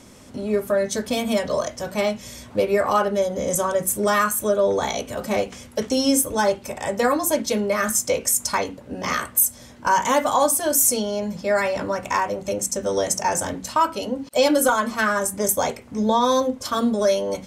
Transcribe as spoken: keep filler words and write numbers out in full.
your furniture can't handle it, okay? Maybe your ottoman is on its last little leg, okay? But these, like, they're almost like gymnastics type mats. Uh, and I've also seen, here I am like adding things to the list as I'm talking, Amazon has this like long tumbling